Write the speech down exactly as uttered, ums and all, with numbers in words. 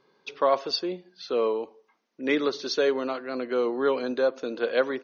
prophecy, so needless to say, we're not going to go real in-depth into everything.